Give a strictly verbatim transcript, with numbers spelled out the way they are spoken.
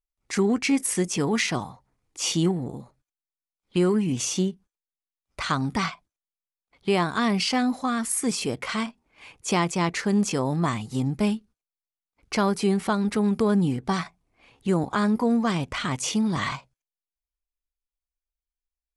竹枝词九首其五。刘禹锡，唐代。两岸山花似雪开，家家春酒满银杯。昭君坊中多女伴，永安宫外踏青来。